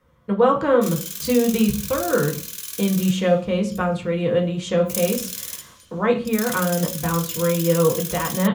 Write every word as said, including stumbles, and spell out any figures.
Welcome to the third Indie Showcase, Bounce Radio Indie Showcase, right here on bounce radio dot net.